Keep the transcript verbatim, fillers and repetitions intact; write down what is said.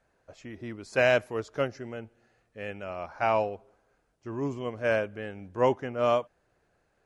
She, he was sad for his countrymen and uh, how Jerusalem had been broken up.